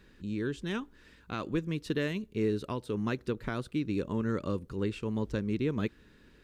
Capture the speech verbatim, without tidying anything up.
years now. Uh, with me today is also Mike Dobkowski, the owner of Glacial Multimedia. Mike.